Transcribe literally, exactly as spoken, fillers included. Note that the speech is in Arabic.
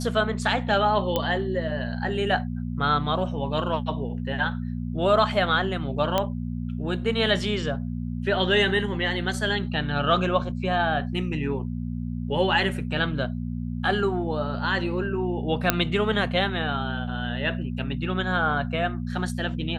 فمن ساعتها بقى هو قال قال لي لا، ما ما اروح واجرب وبتاع. وراح يا معلم وجرب، والدنيا لذيذة. في قضية منهم يعني مثلا كان الراجل واخد فيها اتنين مليون، وهو عارف الكلام ده. قال له، قعد يقول له، وكان مديله منها كام يا يا ابني؟ كان مديله منها كام؟ خمس تلاف جنيه